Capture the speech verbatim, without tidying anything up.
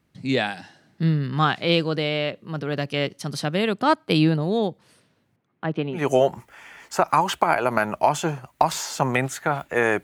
Yeah. うん、まあ英語で、まあ、どれだけちゃんと喋れるかっていうのを相手に。rum, så afspejler man også os som mennesker øh,